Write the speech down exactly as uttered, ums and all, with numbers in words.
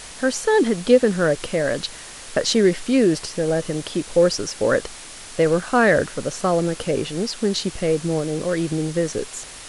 Her son had given her a carriage, but she refused to let him keep horses for it. They were hired for the solemn occasions when she paid morning or evening visits.